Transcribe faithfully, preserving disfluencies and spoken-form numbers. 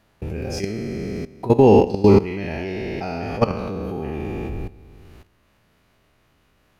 Cobo tuvo el primer ahí, a lo mejor